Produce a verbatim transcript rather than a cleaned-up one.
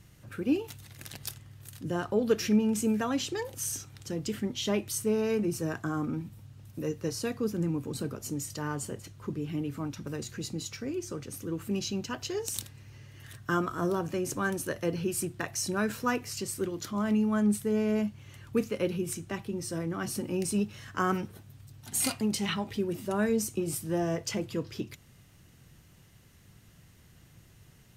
Pretty. The, all the trimmings embellishments, so different shapes there. These are um, the, the circles, and then we've also got some stars that could be handy for on top of those Christmas trees, or just little finishing touches. Um, I love these ones, the adhesive back snowflakes, just little tiny ones there with the adhesive backing, so nice and easy. Um, something to help you with those is the Take Your Pick